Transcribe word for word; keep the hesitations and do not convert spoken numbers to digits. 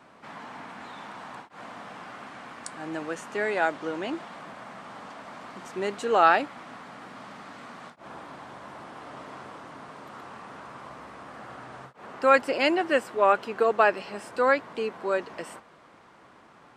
And the wisteria are blooming. It's mid-July. Towards the end of this walk, you go by the historic Deepwood Estate.